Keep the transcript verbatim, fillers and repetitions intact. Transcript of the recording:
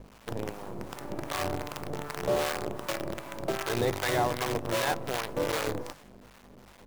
And the next thing I remember from that point was